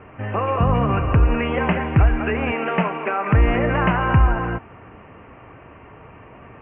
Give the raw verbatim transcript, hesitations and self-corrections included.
दुनिया हसीनों का मेला।